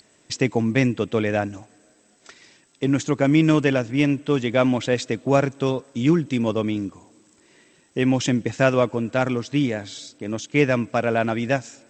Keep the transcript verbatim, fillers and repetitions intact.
este convento toledano. En nuestro camino del Adviento llegamos a este cuarto y último domingo. Hemos empezado a contar los días que nos quedan para la Navidad